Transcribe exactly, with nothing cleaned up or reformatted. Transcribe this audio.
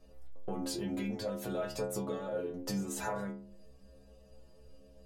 Und im Gegenteil, vielleicht hat sogar äh, dieses Harak